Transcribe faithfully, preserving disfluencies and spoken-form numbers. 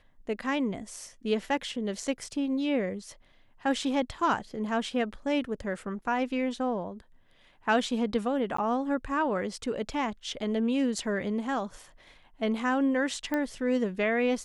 The kindness, the affection of sixteen years, how she had taught and how she had played with her from five years old, how she had devoted all her powers to attach and amuse her in health, and how nursed her through the various